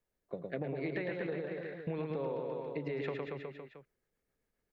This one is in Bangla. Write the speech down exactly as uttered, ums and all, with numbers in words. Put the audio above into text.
এবং এটাই আসলে মূলত এই যে সব